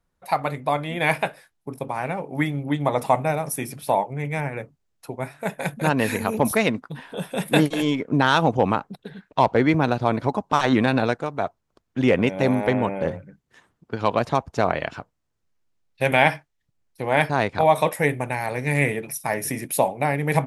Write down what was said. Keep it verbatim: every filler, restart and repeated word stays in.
ทำมาถึงตอนนี้นะคุณสบายแล้ววิ่งวิ่งมาราธอนได้แล้วสี่สิบสองง่ายๆเลยถูกไหม นั่นเนี่ยสิครับผมก็เห็นมีน้าของผมอะออกไปวิ่งมาราธอนเขาก็ไปอยู่นั่นนะแล้วก็แบบเหรียญเนี่เต็มไปหมดออเลยคือเขาก็ชอบจอยอะครับใช่ไหมถูกไหมใช่ครับเพราะว่าเขาเทรนมานานแล้วไงใส่สี่สิบสองได้นี่ไม่ธร